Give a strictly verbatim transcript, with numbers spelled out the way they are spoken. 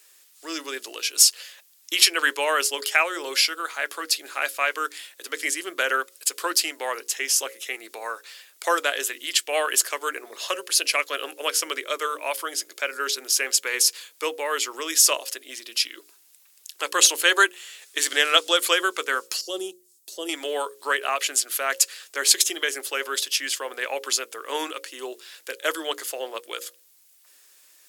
Really, really delicious. Each and every bar is low calorie, low sugar, high protein, high fiber. And to make things even better, it's a protein bar that tastes like a candy bar. Part of that is that each bar is covered in one hundred percent chocolate, unlike some of the other offerings and competitors in the same space. Built bars are really soft and easy to chew. My personal favorite is the banana nut bread flavor, but there are plenty Plenty more great options. In fact, there are sixteen amazing flavors to choose from, and they all present their own appeal that everyone can fall in love with.